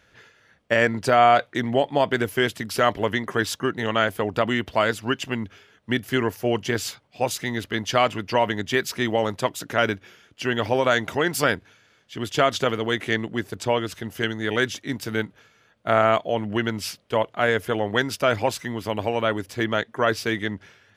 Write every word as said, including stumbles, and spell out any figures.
And uh, in what might be the first example of increased scrutiny on A F L W players, Richmond midfielder Ford Jess Hosking has been charged with driving a jet ski while intoxicated during a holiday in Queensland. She was charged over the weekend, with the Tigers confirming the alleged incident uh, on women's dot A F L on Wednesday. Hosking was on holiday with teammate Grace Egan